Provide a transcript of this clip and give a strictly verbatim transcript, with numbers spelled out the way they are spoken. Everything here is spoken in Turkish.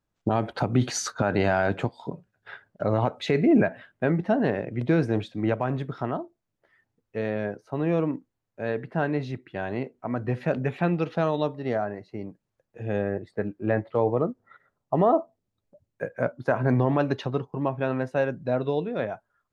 Abi tabii ki sıkar ya. Çok rahat bir şey değil de. Ben bir tane video izlemiştim. Yabancı bir kanal. Ee, sanıyorum e, bir tane Jeep yani. Ama Def- Defender falan olabilir yani şeyin e, işte Land Rover'ın. Ama e, e, mesela hani normalde çadır kurma falan vesaire derdi oluyor ya.